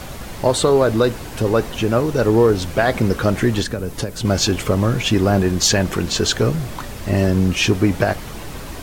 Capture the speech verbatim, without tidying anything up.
Also, I'd like to let you know that Aurora's back in the country. Just got a text message from her. She landed in San Francisco, and she'll be back